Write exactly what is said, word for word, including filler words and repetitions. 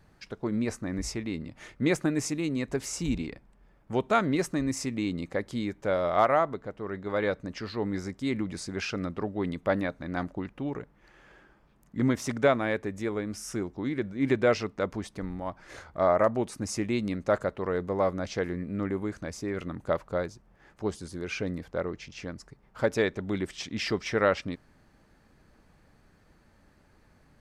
Что такое местное население? Местное население — это в Сирии. Вот там местное население, какие-то арабы, которые говорят на чужом языке, люди совершенно другой, непонятной нам культуры. И мы всегда на это делаем ссылку. Или, или даже, допустим, работа с населением, та, которая была в начале нулевых на Северном Кавказе, после завершения Второй Чеченской. Хотя это были еще вчерашние